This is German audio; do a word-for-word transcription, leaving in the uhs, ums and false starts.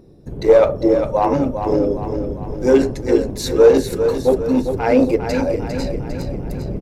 Der Ovambo wird in zwölf Gruppen eingeteilt.